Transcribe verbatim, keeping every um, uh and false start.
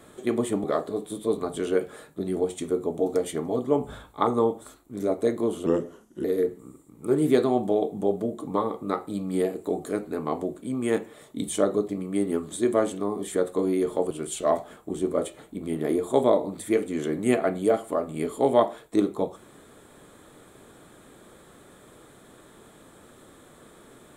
Nie, bo się modlą, to, to, to znaczy, że do niewłaściwego Boga się modlą, ano dlatego, że no nie wiadomo, bo, bo Bóg ma na imię, konkretne ma Bóg imię i trzeba go tym imieniem wzywać. No, świadkowie Jehowy, że trzeba używać imienia Jehowa. On twierdzi, że nie, ani Jahwe, ani Jehowa, tylko